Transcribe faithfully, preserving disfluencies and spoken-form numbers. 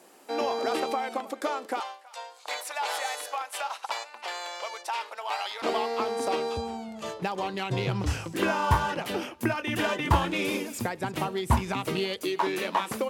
No, Rastafari come for conquer. Selassie I sponsor. When we talk with the water, you know about answer. Now on your name, blood, bloody, bloody money. Scribes and Pharisees are here, evil, they must study.